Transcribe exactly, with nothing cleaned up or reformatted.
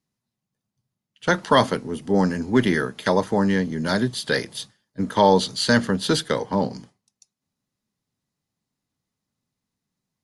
Chuck Prophet was born in Whittier, California, United States, and calls San Francisco home.